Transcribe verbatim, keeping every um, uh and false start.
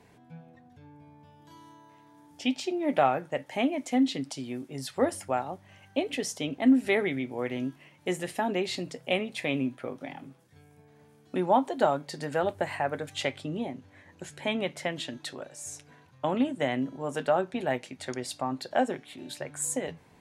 Teaching your dog that paying attention to you is worthwhile, interesting, and very rewarding is the foundation to any training program. We want the dog to develop a habit of checking in, of paying attention to us. Only then will the dog be likely to respond to other cues like sit,